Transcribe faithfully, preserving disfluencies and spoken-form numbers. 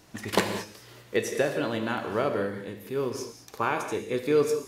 because it's definitely not rubber. It feels plastic. It feels